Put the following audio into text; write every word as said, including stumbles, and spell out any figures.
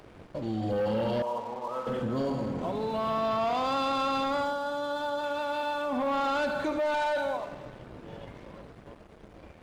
الله أكبر الله أكبر